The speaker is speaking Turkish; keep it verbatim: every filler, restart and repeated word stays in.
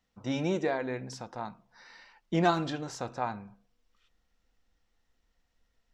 dini değerlerini satan, inancını satan,